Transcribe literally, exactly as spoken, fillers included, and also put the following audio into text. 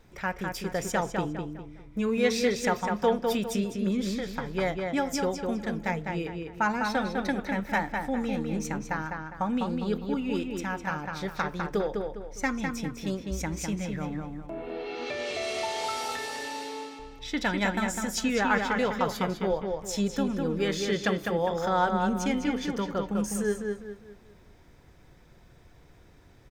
他地区的笑柄。纽约市小房东聚集民事法院，要求公正待遇。法拉盛无证摊贩负面影响大，黄敏仪呼吁加大执法力度。下面请听详细内容。市长亚当斯七月二十六号宣布，启动纽约市政府和民间六十多个公司